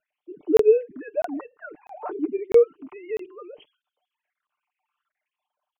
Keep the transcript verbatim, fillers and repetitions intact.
Neden neden hangi görsün diye yayınlanır.